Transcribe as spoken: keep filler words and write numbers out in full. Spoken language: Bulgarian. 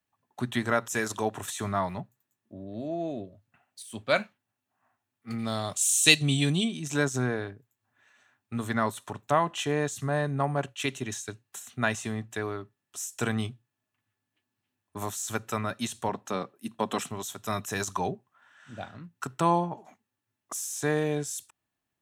които играят Си Ес Го професионално. Уу, супер! На седми юни излезе новина от Спортал, че сме номер четири сред най-силните страни в света на e-спорта и по-точно в света на Си Ес Го. Да. Като се